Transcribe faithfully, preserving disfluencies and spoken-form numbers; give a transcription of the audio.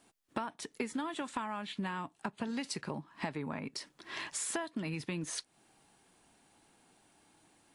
But is Nigel Farage now a political heavyweight? Certainly he's being